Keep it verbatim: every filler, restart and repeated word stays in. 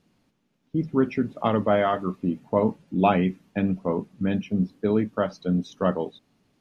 Keith Richards' autobiography, quote, "Life", end quote, mentions Billy Preston's struggles.